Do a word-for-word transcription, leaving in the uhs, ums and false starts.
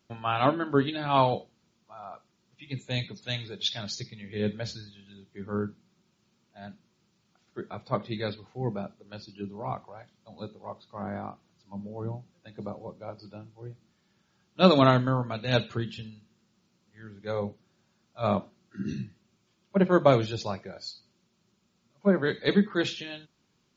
Mine. I remember, you know how, uh, if you can think of things that just kind of stick in your head, messages that you heard, and I've talked to you guys before about the message of the rock, right? Don't let the rocks cry out. It's a memorial. Think about what God's done for you. Another one I remember my dad preaching years ago. Uh, what if everybody was just like us? What if every Christian